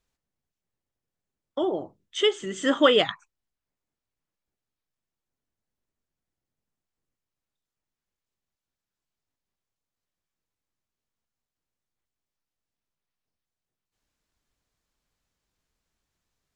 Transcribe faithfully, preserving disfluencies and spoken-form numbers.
哦，确实是会呀、